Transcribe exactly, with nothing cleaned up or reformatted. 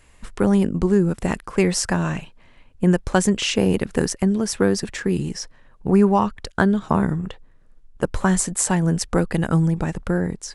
brilliant blue of that clear sky, in the pleasant shade of those endless rows of trees, we walked unharmed, the placid silence broken only by the birds.